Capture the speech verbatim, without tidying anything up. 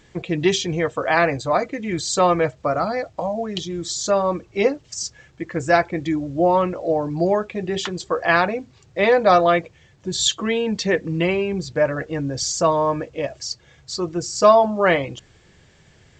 condition here for adding. So I could use SUMIF, but I always use SUMIFs because that can do one or more conditions for adding. And I like the screen tip names better in the SUMIFs. So the sum range.